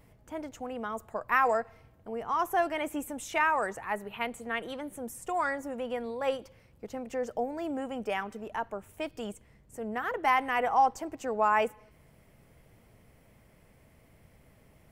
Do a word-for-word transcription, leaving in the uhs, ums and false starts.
ten to twenty miles per hour. And we also going to see some showers as we head tonight, even some storms moving in late. Your temperatures only moving down to the upper fifties, so not a bad night at all temperature wise.